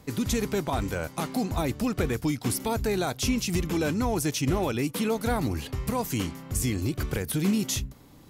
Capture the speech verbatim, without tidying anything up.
Reduceri pe bandă. Acum ai pulpe de pui cu spate la cinci virgulă nouăzeci și nouă lei kilogramul. Profi. Zilnic prețuri mici.